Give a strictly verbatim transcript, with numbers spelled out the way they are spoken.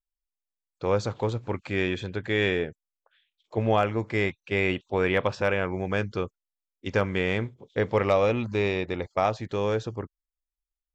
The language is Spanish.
Todas esas cosas porque yo siento que como algo que, que podría pasar en algún momento. Y también eh, por el lado del, de- del espacio y todo eso,